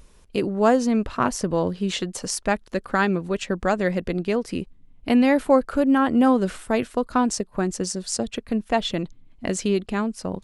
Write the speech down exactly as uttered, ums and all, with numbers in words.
It was impossible he should suspect the crime of which her brother had been guilty, and therefore could not know the frightful consequences of such a confession as he had counselled.